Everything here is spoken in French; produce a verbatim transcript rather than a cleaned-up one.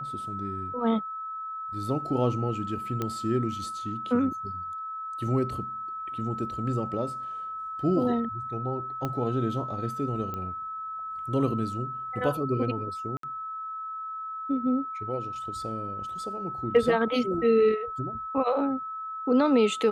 Ce sont des, Ouais. des encouragements, je veux dire, financiers, logistiques, qui vont, Mm. qui vont être, qui vont être mis en place pour Ouais. justement encourager les gens à rester dans leur, euh, dans leur maison, ne pas Alors, faire de oui. rénovation. Mhm. Tu vois, genre, je trouve ça, je trouve ça vraiment cool. Le C'est un peu... gardiste de... Dis-moi. Ouais, ouais. Ou non, mais je te